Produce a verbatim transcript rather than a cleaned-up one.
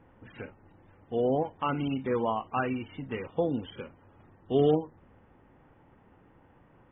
是。我阿弥陀佛愛しで本是。我